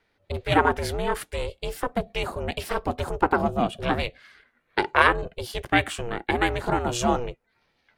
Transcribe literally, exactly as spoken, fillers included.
οι πειραματισμοί αυτοί ή θα πετύχουν ή θα αποτύχουν παταγωδώς. Δηλαδή, ε, αν οι Heat παίξουν ένα ημίχρονο ζώνη